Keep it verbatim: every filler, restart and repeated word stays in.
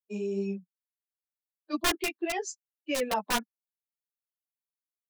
Eh, ¿Tú por qué crees que la parte